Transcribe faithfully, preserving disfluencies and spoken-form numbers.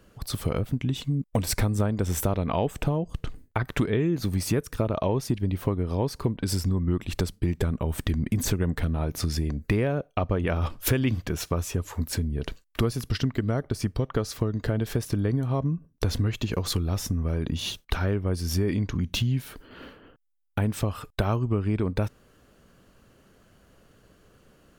auch zu veröffentlichen. Und es kann sein, dass es da dann auftaucht. Aktuell, so wie es jetzt gerade aussieht, wenn die Folge rauskommt, ist es nur möglich, das Bild dann auf dem Instagram-Kanal zu sehen, der aber ja verlinkt ist, was ja funktioniert. Du hast jetzt bestimmt gemerkt, dass die Podcast-Folgen keine feste Länge haben. Das möchte ich auch so lassen, weil ich teilweise sehr intuitiv einfach darüber rede und das